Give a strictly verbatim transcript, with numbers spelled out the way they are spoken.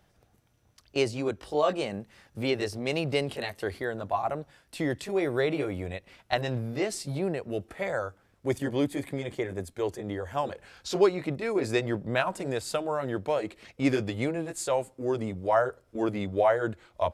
is you would plug in via this mini D I N connector here in the bottom to your two-way radio unit, and then this unit will pair with your Bluetooth communicator that's built into your helmet. So what you could do is then you're mounting this somewhere on your bike, either the unit itself or the wire or the wired uh,